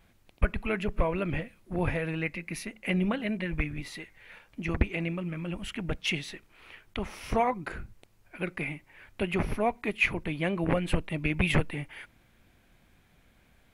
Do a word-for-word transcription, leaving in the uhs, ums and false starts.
Particular जो problem है वो है रिलेटेड किससे, एनिमल एंड देयर बेबी से, जो भी एनिमल मैमल है उसके बच्चे से। तो फ्रॉग अगर कहें तो जो फ्रॉग के छोटे यंग वंस होते हैं, बेबीज होते हैं,